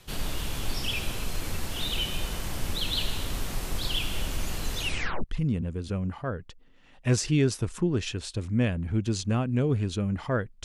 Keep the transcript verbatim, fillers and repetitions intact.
Opinion of his own heart, as he is the foolishest of men who does not know his own heart